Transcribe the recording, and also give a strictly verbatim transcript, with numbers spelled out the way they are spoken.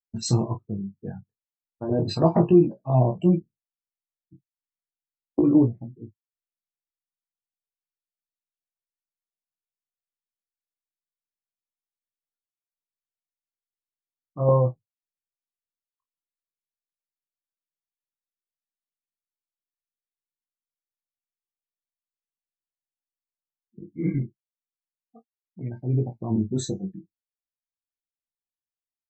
نفسها أكتر وبتاع. فأنا بصراحة طول آه طول قول قول حضرتك. آه يا حبيبي تحت أمرك. بص يا فندم،